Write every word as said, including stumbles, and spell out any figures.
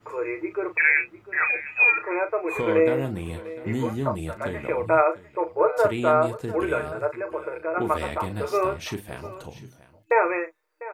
Skördaren är nio meter lång, tre meter bred och väger nästan tjugofem ton.